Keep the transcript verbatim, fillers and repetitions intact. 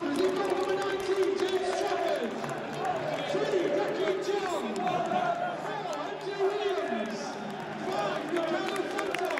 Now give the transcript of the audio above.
Three, Jackie John. Four, Andrew Williams. Five, Ricardo Fanto.